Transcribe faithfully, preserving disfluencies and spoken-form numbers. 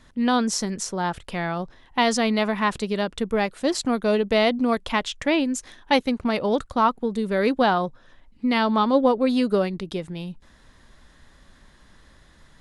"Nonsense," laughed Carol. "As I never have to get up to breakfast, nor go to bed, nor catch trains, I think my old clock will do very well. Now, Mamma, what were you going to give me?"